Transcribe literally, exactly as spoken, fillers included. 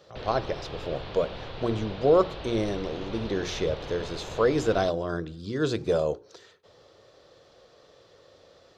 a podcast before, but when you work in leadership, there's this phrase that I learned years ago.